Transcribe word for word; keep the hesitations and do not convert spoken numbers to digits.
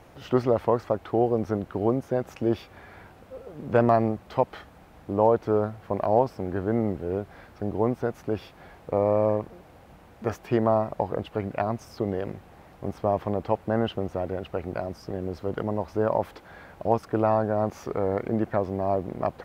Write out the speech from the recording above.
Schlüsselerfolgsfaktoren sind grundsätzlich, wenn man Top-Leute von außen gewinnen will, sind grundsätzlich äh, das Thema auch entsprechend ernst zu nehmen. Und zwar von der Top-Management-Seite entsprechend ernst zu nehmen. Es wird immer noch sehr oft ausgelagert äh, in die Personalabteilung.